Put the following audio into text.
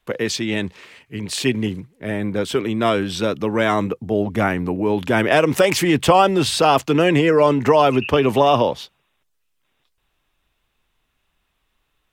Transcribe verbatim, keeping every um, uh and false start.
for S E N in Sydney, and uh, certainly knows uh, the round ball game, the world game. Adam, thanks for your time this afternoon here on Drive with Peter Vlahos.